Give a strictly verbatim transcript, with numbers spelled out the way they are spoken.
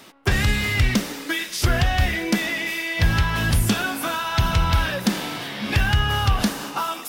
Betray me, I survive. Now I'm